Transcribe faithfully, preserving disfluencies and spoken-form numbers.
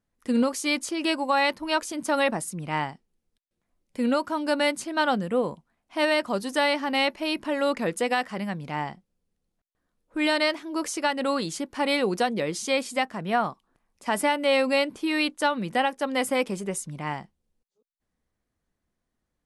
등록 시 칠 개 국어의 통역 신청을 받습니다. 등록 헌금은 칠만 원으로 해외 거주자에 한해 페이팔로 결제가 가능합니다. 훈련은 한국 시간으로 이십팔 일 오전 열 시에 시작하며 자세한 내용은 티유이 점 위다락 점 넷에 게시됐습니다.